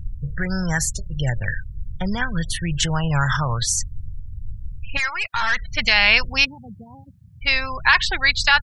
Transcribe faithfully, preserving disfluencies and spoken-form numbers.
bringing us together. And now let's rejoin our hosts. Here we are today. We have a guest who actually reached out